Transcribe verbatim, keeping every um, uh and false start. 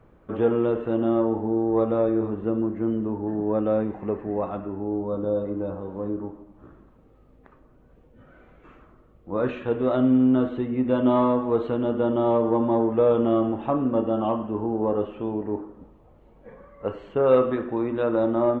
جل ثناؤه ولا يهزم جنده ولا يخلف وعده ولا إله غيره. وأشهد أن سيدنا وسندنا ومولانا محمدا عبده ورسوله السابق إلى الأنام